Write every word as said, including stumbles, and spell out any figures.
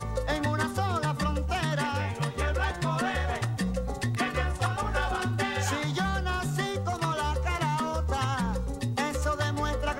en una sola frontera. El negro y el blanco deben tener solo una bandera. Si yo nací como la caraota, eso demuestra que